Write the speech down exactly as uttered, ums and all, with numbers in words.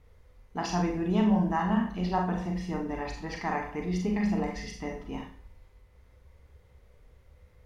La sabiduría mundana es la percepción de las tres características de la existencia.